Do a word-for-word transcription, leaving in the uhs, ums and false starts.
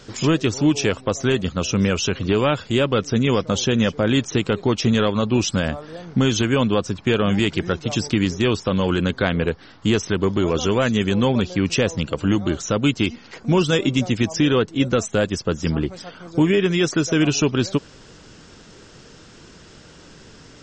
В этих случаях, последних нашумевших делах, я бы оценил отношение полиции как очень неравнодушное. Мы живем в двадцать первом веке, практически везде установлены камеры. Если бы было желание виновных и участников любых событий, можно идентифицировать и достать из-под земли. Уверен, если совершу преступление...